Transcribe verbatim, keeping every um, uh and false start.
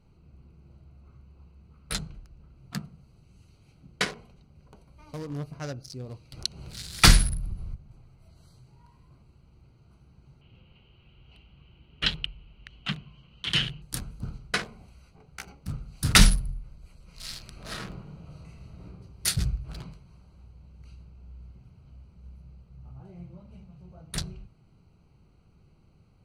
اول ما في حدا بالسيارة.